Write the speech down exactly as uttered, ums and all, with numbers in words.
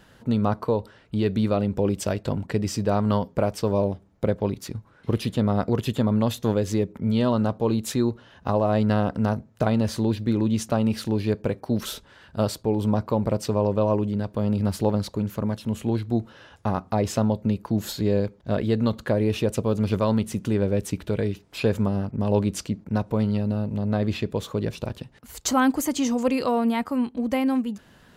Mako je bývalým policajtom, kedysi dávno pracoval pre políciu. Určite má, určite má množstvo väzieb nie len na políciu, ale aj na, na tajné služby, ľudí z tajných služieb pre K U V S. Spolu s Makom pracovalo veľa ľudí napojených na Slovenskú informačnú službu a aj samotný K U V S je jednotka riešiaca, povedzme, že veľmi citlivé veci, ktorej šéf má, má logicky napojenia na, na najvyššie poschodia v štáte. V článku sa tiež hovorí o nejakom údajnom videu.